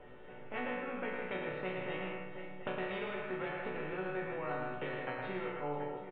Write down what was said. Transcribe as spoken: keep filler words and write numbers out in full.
And they're doing basically the same thing, but the needle is directed a little bit more on the tip, at two or